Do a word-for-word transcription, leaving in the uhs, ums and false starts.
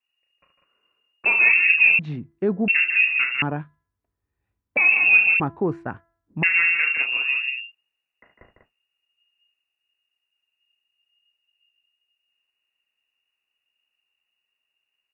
ji egwu mara makosa